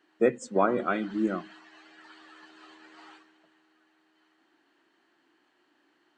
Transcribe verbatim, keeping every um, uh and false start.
That's why I'm here.